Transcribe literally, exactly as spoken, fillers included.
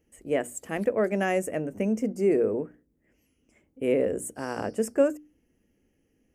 Yes, time to organize, and the thing to do is uh, just go through